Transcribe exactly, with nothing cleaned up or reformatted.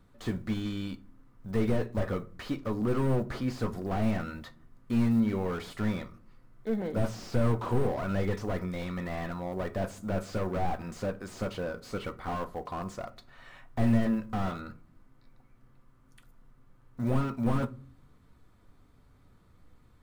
to be, they get like a, pe- a literal piece of land in your stream. Mm-hmm. That's so cool, and they get to like name an animal. Like that's that's so rad, and so, it's such a such a powerful concept. And then um, one one